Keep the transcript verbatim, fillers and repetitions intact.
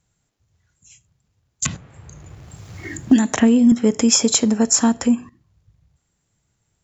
на троих две тысячи двадцатый